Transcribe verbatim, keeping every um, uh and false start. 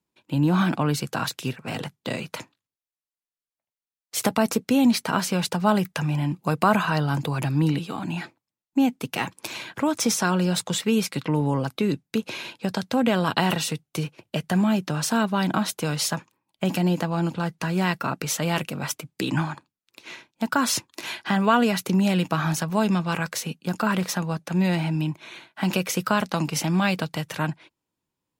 niin johan olisi taas kirveelle töitä. Sitä paitsi pienistä asioista valittaminen voi parhaillaan tuoda miljoonia. Miettikää, Ruotsissa oli joskus viisikymmentäluvulla tyyppi, jota todella ärsytti, että maitoa saa vain astioissa, eikä niitä voinut laittaa jääkaapissa järkevästi pinoon. Ja kas, hän valjasti mielipahansa voimavaraksi ja kahdeksan vuotta myöhemmin hän keksi kartonkisen maitotetran,